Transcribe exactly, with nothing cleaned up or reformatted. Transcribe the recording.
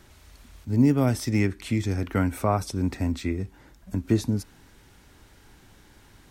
The nearby city of Ceuta had grown faster than Tangier, and business